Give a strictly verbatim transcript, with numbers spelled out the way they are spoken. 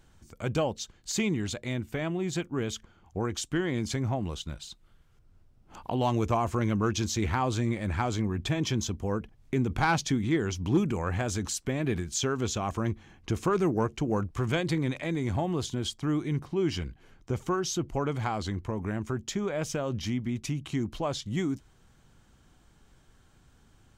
adults, seniors, and families at risk or experiencing homelessness. Along with offering emergency housing and housing retention support, in the past two years, Blue Door has expanded its service offering to further work toward preventing and ending homelessness through Inclusion, the first supportive housing program for two S L G B T Q plus youth